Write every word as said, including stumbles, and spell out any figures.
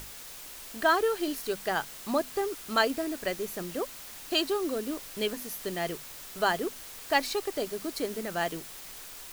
గారో hills యొక్క మొత్తం మైదాన ప్రదేశంలో హేజోంగులు నివసిస్తున్నారు, వారు కర్షక తెగకు చెందినవారు.